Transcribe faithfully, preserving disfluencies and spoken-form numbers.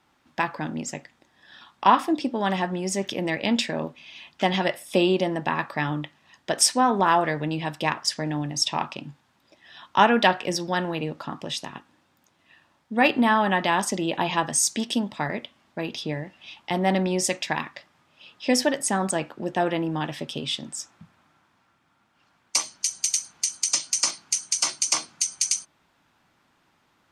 background music. Often people want to have music in their intro, then have it fade in the background, but swell louder when you have gaps where no one is talking. AutoDuck is one way to accomplish that. Right now in Audacity, I have a speaking part right here, and then a music track. Here's what it sounds like without any modifications.